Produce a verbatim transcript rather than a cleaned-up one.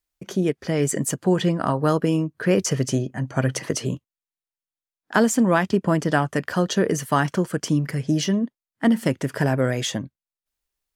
the key it plays in supporting our well-being, creativity, and productivity. Alison rightly pointed out that culture is vital for team cohesion and effective collaboration.